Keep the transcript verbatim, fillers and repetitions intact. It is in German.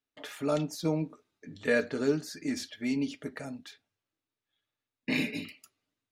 Die Fortpflanzung der Drills ist wenig bekannt.